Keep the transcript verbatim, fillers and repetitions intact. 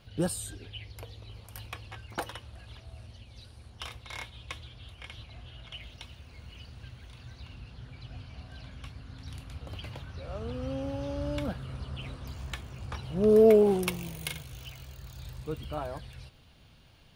Yes. 오. 보여줄까요?